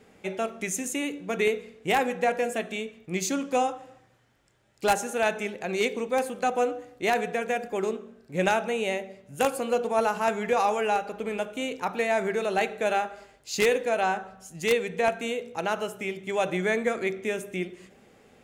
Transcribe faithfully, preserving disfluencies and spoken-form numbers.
तर T C सीमध्ये या विद्यार्थ्यांसाठी निशुल्क क्लासेस राहतील आणि एक रुपयासुद्धा पण या विद्यार्थ्यांकडून घेणार नाही आहे. जर समजा तुम्हाला हा व्हिडिओ आवडला तर तुम्ही नक्की आपल्या या व्हिडिओला लाईक करा, शेअर करा. जे विद्यार्थी अनाथ असतील किंवा दिव्यांग व्यक्ती असतील